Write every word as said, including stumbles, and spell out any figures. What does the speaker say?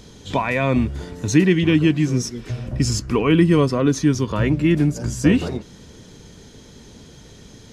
Bayern. Da seht ihr wieder hier dieses, dieses Bläuliche, was alles hier so reingeht ins Gesicht.